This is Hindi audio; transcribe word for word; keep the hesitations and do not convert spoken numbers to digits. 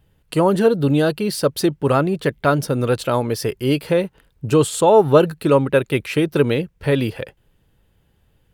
क्योंझर दुनिया की सबसे पुरानी चट्टान संरचनाओं में से एक है, जो सौ वर्ग किलोमीटर के क्षेत्र में फैली है।